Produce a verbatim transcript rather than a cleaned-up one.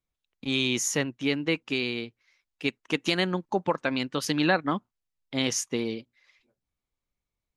y se entiende que, que, que tienen un comportamiento similar, ¿no? Este,